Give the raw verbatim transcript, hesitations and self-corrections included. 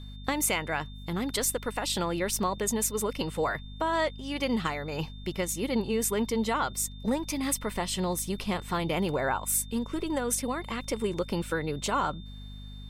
I'm Sandra, and I'm just the professional your small business was looking for. But you didn't hire me because you didn't use LinkedIn Jobs. LinkedIn has professionals you can't find anywhere else, including those who aren't actively looking for a new job,